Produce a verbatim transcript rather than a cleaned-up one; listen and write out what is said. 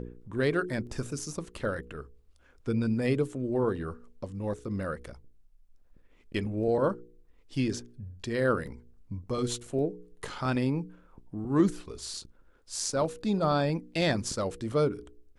greater antithesis of character than the native warrior of North America. In war, he is daring, boastful, cunning, ruthless, self-denying, and self-devoted.